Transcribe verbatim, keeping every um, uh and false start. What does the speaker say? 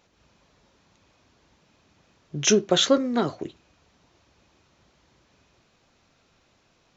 джой пошла нахуй